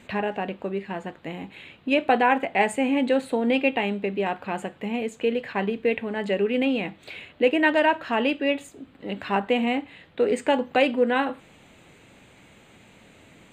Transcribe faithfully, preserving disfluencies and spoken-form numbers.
अठारह तारीख को भी खा सकते हैं। ये पदार्थ ऐसे हैं जो सोने के टाइम पे भी आप खा सकते हैं। इसके लिए खाली पेट होना ज़रूरी नहीं है, लेकिन अगर आप खाली पेट खाते हैं तो इसका कई गुना